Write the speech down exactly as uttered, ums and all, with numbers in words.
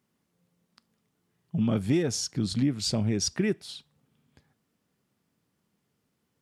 uma vez que os livros são reescritos,